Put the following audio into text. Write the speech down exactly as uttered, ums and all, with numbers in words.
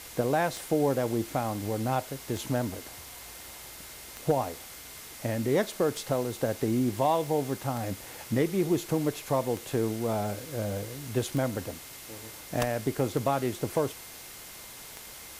The last four that we found were not dismembered. Why? And the experts tell us that they evolve over time. Maybe it was too much trouble to uh, uh, dismember them, mm-hmm. uh, because the body is the first